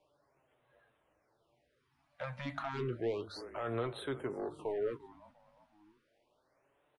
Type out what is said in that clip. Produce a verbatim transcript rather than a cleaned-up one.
Heavy craned works are not suitable for wet